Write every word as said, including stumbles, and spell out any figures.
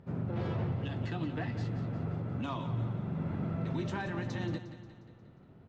Not coming back, sir? No. If we try to return to...